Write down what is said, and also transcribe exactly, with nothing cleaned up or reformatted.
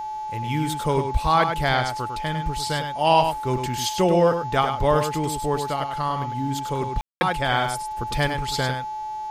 and use code podcast for ten percent off. Go to store dot barstool sports dot com and use code podcast for ten percent